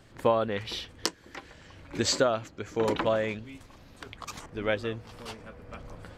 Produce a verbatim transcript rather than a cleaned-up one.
varnish the stuff before applying the resin.